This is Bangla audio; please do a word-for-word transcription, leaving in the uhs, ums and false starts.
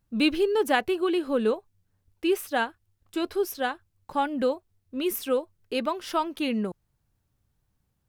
বিভিন্ন জাতিগুলি হল তিসরা, চথুসরা, খণ্ড, মিশ্র এবং সংকীর্ণ।